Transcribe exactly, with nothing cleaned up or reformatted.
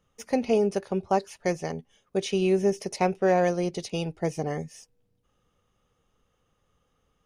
This contains a complex prison, which he uses to temporarily detain prisoners.